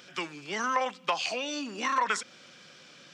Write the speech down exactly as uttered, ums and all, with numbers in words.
the world, the whole world is